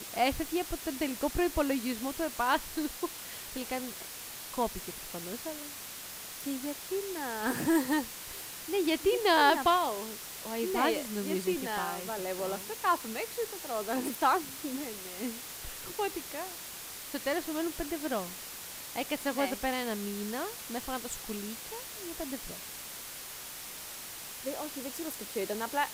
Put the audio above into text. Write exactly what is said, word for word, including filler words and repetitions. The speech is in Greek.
έφευγε από τον τελικό προϋπολογισμό του επάθλου. Τελικά κόπηκε προφανώς, αλλά... Και γιατί να... ναι, γιατί να πάω. Ο Αϊβάζης ναι, νομίζω έχει να πάει. Βαλεύω όλα αυτά, κάθομαι έξω και τα τρώω τα λεφτά. Ναι, ναι. Πραγματικά. Στο τέλος μου μένουν πέντε ευρώ. Έκατσα εγώ εδώ πέρα ένα μήνα, με έφαγα τα σκουλίκια για πέντε ευρώ. Δε, όχι, δεν ξέρω αυτό ποιο ήταν. Απλά